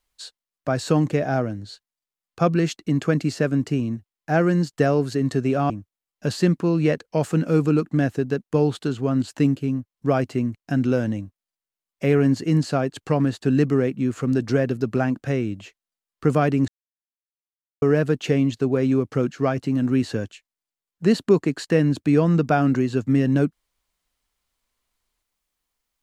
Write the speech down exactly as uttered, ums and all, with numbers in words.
by Sonke Arons. Published in twenty seventeen, Arons delves into the art, a simple yet often overlooked method that bolsters one's thinking, writing, and learning. Arons' insights promise to liberate you from the dread of the blank page, providing forever change the way you approach writing and research. This book extends beyond the boundaries of mere note